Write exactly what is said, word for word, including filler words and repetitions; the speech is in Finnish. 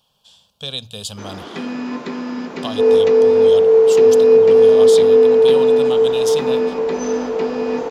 perinteisemmän taiteen puhujan suusta kuuluvia asioita, mutta joo, niin tämä menee sinne